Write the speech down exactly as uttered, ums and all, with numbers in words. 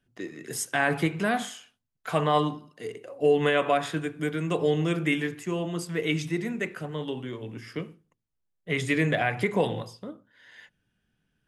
e, erkekler kanal e, olmaya başladıklarında onları delirtiyor olması ve Ejder'in de kanal oluyor oluşu. Ejder'in de erkek olması.